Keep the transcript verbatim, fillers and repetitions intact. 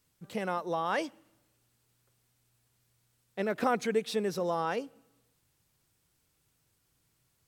cannot lie. And a contradiction is a lie.